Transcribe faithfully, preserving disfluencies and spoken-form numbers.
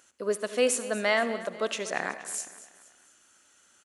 It was the face of the man with the butcher's axe.